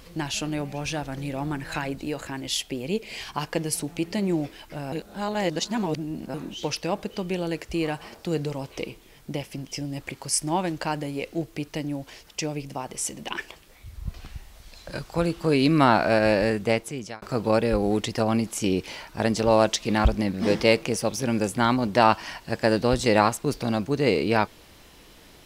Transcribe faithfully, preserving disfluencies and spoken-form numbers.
Naš onaj obožavani roman Hajd i Johannes Špiri, a kada su u pitanju Ale Dašnjama, pošto je opet to bila lektira, tu je Dorotej definitivno neprikosnoven kada je u pitanju znači, ovih dvadeset dana. Koliko ima dece i đaka gore u čitaonici Aranđelovačke narodne biblioteke, s obzirom da znamo da kada dođe raspust, ona bude jako